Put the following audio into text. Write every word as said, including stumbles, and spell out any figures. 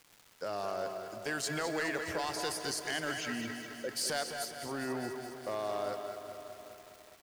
uh, there's no way to process this energy except through uh,